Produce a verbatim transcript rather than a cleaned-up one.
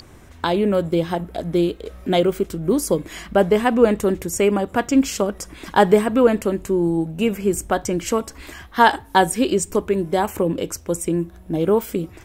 uh, you know, the the Nairobi to do so. But the hubby went on to say, my parting shot, uh, the hubby went on to give his parting shot her, as he is stopping there from exposing Nairobi.